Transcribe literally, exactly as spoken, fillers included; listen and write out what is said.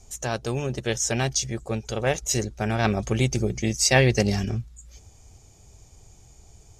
stato uno dei personaggi più controversi del panorama politico-giudiziario italiano.